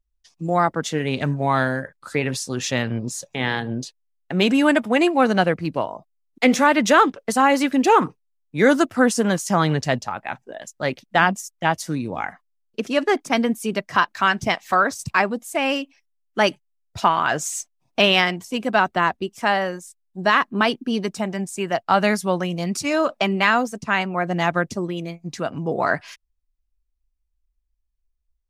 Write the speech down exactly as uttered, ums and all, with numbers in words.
more opportunity and more creative solutions. And maybe you end up winning more than other people, and try to jump as high as you can jump. You're the person that's telling the TED Talk after this. Like that's, that's who you are. If you have the tendency to cut content first, I would say like pause and think about that, because that might be the tendency that others will lean into. And now's the time more than ever to lean into it more.